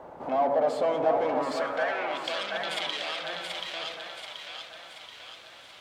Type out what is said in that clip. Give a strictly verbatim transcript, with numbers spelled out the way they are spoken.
Na operação Independência.